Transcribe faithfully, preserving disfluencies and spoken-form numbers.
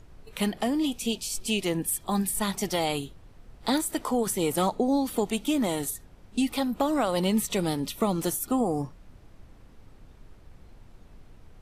can only teach students on Saturday. As the courses are all for beginners, you can borrow an instrument from the school.